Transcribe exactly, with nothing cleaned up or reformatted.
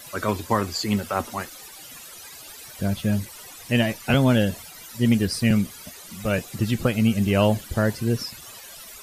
Like I was a part of the scene at that point. Gotcha. And I, I don't want to, didn't mean to assume, but did you play any N D L prior to this?